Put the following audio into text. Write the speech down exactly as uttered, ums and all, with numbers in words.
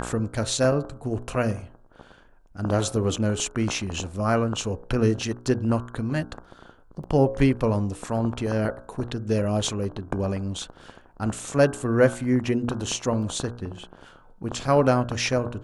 from Cassel to Courtrai, and as there was no species of violence or pillage it did not commit, the poor people on the frontier quitted their isolated dwellings and fled for refuge into the strong cities, which held out a shelter